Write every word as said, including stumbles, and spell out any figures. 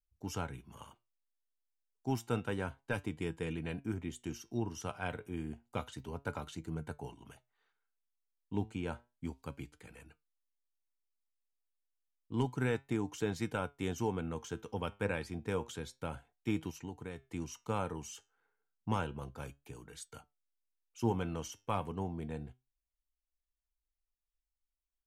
Kusarimaa. Kustantaja Tähtitieteellinen yhdistys Ursa ry kaksituhattakaksikymmentäkolme. Lukija Jukka Pitkänen. Lucretiuksen sitaattien suomennokset ovat peräisin teoksesta Titus Lucretius Carus maailmankaikkeudesta. Suomennos Paavo Numminen.